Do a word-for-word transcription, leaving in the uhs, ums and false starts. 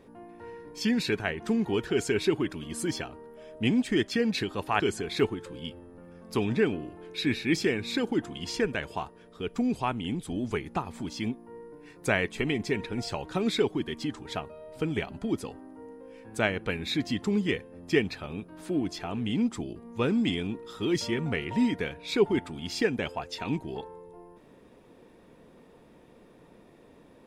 新时代中国特色社会主义思想明确坚持和发展特色社会主义，总任务是实现社会主义现代化和中华民族伟大复兴。在全面建成小康社会的基础上，分两步走，在本世纪中叶建成富强民主、文明、和谐、美丽的社会主义现代化强国。